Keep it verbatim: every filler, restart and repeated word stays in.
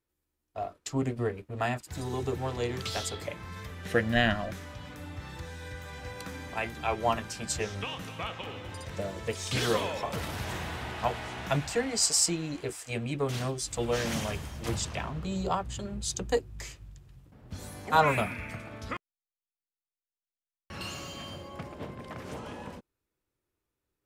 uh, to a degree. We might have to do a little bit more later. That's okay. For now, I, I want to teach him the, the hero part. I'll, I'm curious to see if the amiibo knows to learn, like, which down B options to pick. I don't know.